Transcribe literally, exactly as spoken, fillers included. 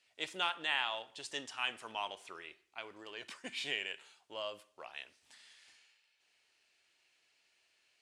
If not now, just in time for Model three. I would really appreciate it. Love, Ryan.